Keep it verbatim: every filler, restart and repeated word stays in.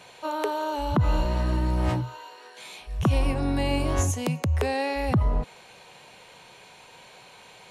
Keep me a secret.